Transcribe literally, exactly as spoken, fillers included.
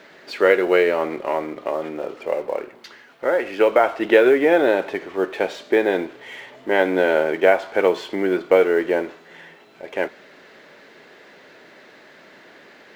It's right away on, on, on the throttle body. Alright, she's all back together again, and I took her for a test spin, and man, the gas pedal's smooth as butter again. I can't